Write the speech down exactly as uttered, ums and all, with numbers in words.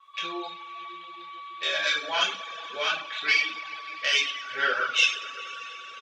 two, uh, one, one, three, eight hertz.